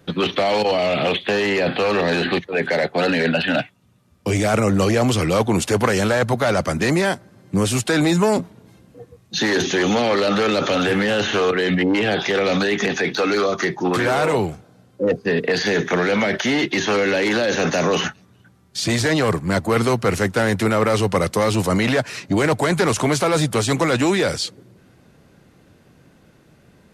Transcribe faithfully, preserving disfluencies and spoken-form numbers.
Gustavo, a, a usted y a todos los radioescuchas de Caracol a nivel nacional. Oiga, Arnold, ¿no habíamos hablado con usted por allá en la época de la pandemia? ¿No es usted el mismo? Sí, estuvimos hablando en la pandemia sobre mi hija, que era la médica infectóloga que cubrió claro. ese, ese problema aquí, y sobre la isla de Santa Rosa. Sí, señor, me acuerdo perfectamente. Un abrazo para toda su familia. Y bueno, cuéntenos, ¿cómo está la situación con las lluvias?